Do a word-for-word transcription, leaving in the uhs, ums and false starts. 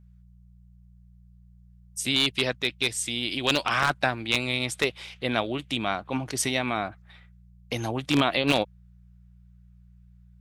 Sí, fíjate que sí. Y bueno, ah, también en este, en la última, ¿cómo que se llama? En la última, eh, no.